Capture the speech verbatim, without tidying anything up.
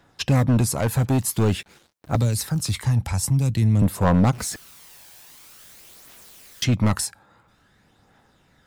Buchstaben des Alphabets durch, aber es fand sich kein passender, den man vor Max schied. Max.